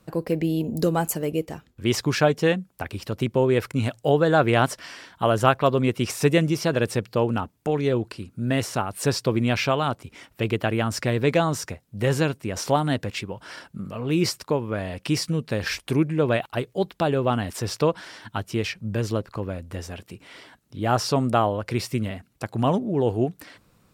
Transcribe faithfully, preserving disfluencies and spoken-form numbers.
ako keby domáca vegeta. Vyskúšajte, takýchto typov je v knihe oveľa viac, ale základom je tých sedemdesiat receptov na polievky, mäsa, cestoviny a šaláty, vegetariánske aj vegánske, dezerty a slané pečivo, lístkové, kysnuté, štrudľové aj odpaľované cesto a tiež bezlepkové dezerty. Ja som dal Kristine takú malú úlohu,